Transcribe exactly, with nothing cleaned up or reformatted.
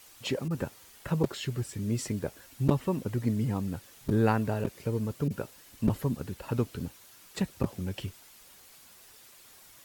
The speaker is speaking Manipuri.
ꯖꯤ ꯑꯃꯗ ꯊꯕꯛ ꯁꯨꯕ ꯁꯤꯟꯃꯤꯁꯤꯡꯗ ꯃꯐꯝ ꯑꯗꯨꯒꯤ ꯃꯤꯌꯥꯝꯅ ꯂꯥꯟꯗꯥꯔꯛꯂꯕ ꯃꯇꯨꯡꯗ ꯃꯐꯝ ꯑꯗꯨ ꯊꯥꯗꯣꯛꯇꯨꯅ ꯆꯠꯄ ꯍꯧꯅꯈꯤ꯫